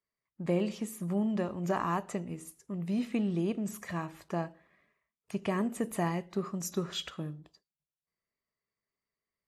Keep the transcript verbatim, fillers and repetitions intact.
welches Wunder unser Atem ist und wie viel Lebenskraft da die ganze Zeit durch uns durchströmt.